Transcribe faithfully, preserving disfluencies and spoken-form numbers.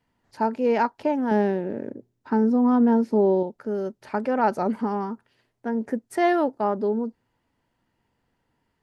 자기의 악행을 반성하면서 그 자결하잖아. 난 그 채우가 너무